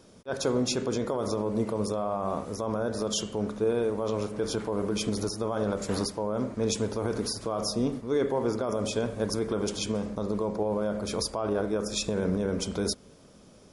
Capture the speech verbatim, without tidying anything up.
Ja chciałbym dzisiaj podziękować zawodnikom za, za mecz, za trzy punkty. Uważam, że w pierwszej połowie byliśmy zdecydowanie lepszym zespołem. Mieliśmy trochę tych sytuacji. W drugiej połowie zgadzam się. Jak zwykle wyszliśmy na drugą połowę jakoś ospali, jak jacyś, nie wiem, nie wiem czym to jest.